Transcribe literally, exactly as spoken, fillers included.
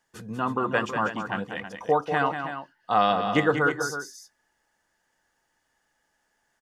number benchmarking kind of things. Core count, uh, gigahertz,